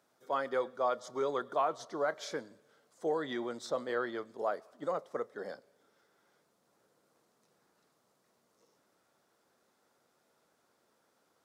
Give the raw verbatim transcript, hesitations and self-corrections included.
find out God's will or God's direction for you in some area of life? You don't have to put up your hand.